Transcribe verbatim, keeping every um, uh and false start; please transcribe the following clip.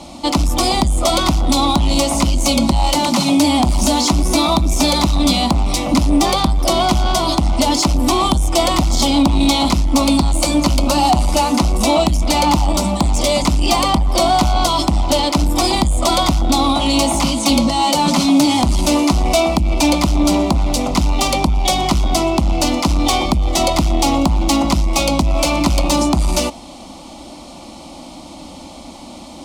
Смысла ноль, если тебя рядом нет. Зачем солнце мне одинаково? Для чего, скажи мне, луна с эн тэ вэ, как твой взгляд светит ярко. В этом смысла ноль, если тебя рядом нет.